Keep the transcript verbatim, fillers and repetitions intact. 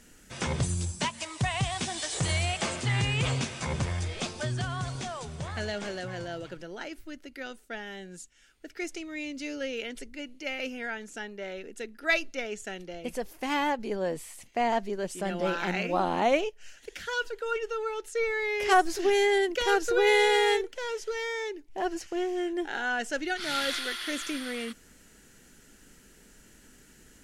Hello, hello, hello. Welcome to Life with the Girlfriends with Christy, Marie, and Julie. And it's a good day here on Sunday. It's a great day Sunday. It's a fabulous, fabulous you Sunday. Why? And why? The Cubs are going to the World Series. Cubs win. Cubs, Cubs win. win. Cubs win. Cubs win. Uh, so if you don't know us, we're Christy, Marie, and